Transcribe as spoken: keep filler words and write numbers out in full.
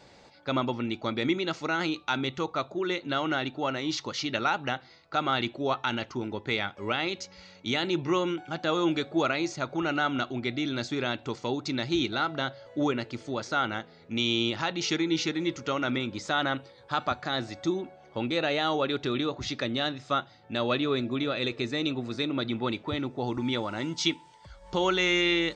Kama ambavyo nilikwambia, mimi nafurahi ametoka kule, naona alikuwa anaishi kwa shida, labda kama alikuwa anatuongopea, right? Yani bro, hata wewe ungekuwa rais, hakuna namna ungedeal na sura tofauti na hii, labda uwe na kifua sana. Ni hadi ishirini ishirini tutaona mengi sana hapa, kazi tu. Hongera yao walioteuliwa kushika nyadhifa na walioenguliwa, elekezeni nguvu zenu majimboni kwenu kuwahudumia wananchi. Pole